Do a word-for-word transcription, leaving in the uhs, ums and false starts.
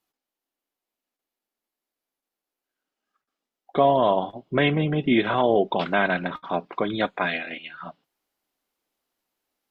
ก็ไม่ไม่ไม่ดีเท่าก่อนหน้านั้นนะครับก็เงียบไปอะไรอย่างเงี้ยครับ